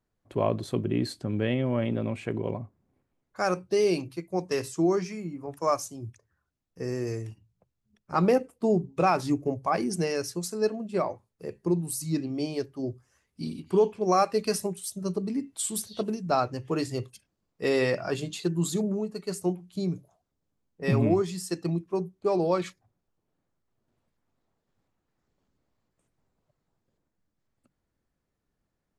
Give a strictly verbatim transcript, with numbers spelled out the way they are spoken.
atuado sobre isso também ou ainda não chegou lá? Cara, tem. O que acontece? Hoje, vamos falar assim, a meta do Brasil como país, né, é ser o celeiro mundial. É produzir alimento. E, por outro lado, tem a questão de sustentabil- sustentabilidade, né? Por exemplo, é, a gente reduziu muito a questão do químico. É, Uhum. hoje você tem muito produto biológico.